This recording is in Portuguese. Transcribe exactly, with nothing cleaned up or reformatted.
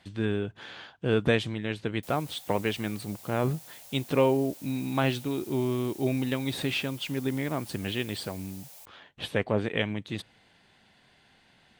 de uh, dez milhões de habitantes, talvez menos um bocado, entrou mais de uh, um milhão e seiscentos mil imigrantes. Imagina, isso é, um, isto é, quase, é muito isso.